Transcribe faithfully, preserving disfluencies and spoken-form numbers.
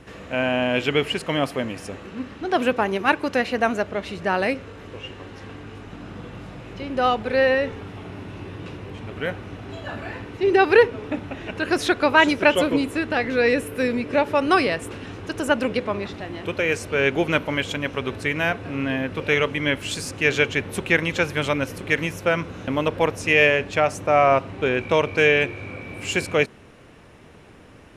żeby wszystko miało swoje miejsce. No dobrze, panie Marku, to ja się dam zaprosić dalej. Proszę bardzo. Dzień dobry. Dzień dobry. Dzień dobry. Trochę zszokowani pracownicy, także jest mikrofon. No jest. Co to za drugie pomieszczenie? Tutaj jest główne pomieszczenie produkcyjne. Tutaj robimy wszystkie rzeczy cukiernicze związane z cukiernictwem. Monoporcje, ciasta, torty, wszystko jest